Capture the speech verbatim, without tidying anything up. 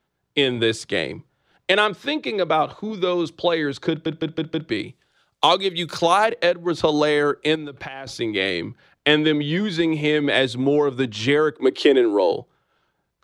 in this game. And I'm thinking about who those players could be. I'll give you Clyde Edwards-Helaire in the passing game and them using him as more of the Jerick McKinnon role.